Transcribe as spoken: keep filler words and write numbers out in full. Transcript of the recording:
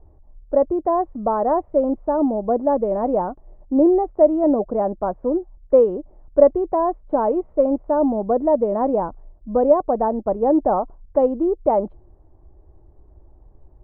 प्रतितास बारा सेंट्सचा मोबदला देणाऱ्या निम्नस्तरीय नोकऱ्यांपासून ते प्रतितास चाळीस सेंट्सचा मोबदला देणाऱ्या बऱ्या पदांपर्यंत कैदी त्यांच्या